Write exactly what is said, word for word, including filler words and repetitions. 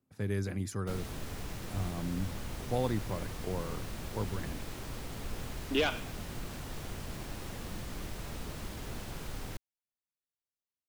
if it is any sort of um, quality product or or brand. Yeah.